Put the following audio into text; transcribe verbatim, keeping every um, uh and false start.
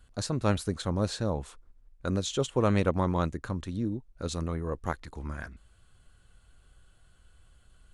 I sometimes think so myself, and that's just what I made up my mind to come to you, as I know you're a practical man.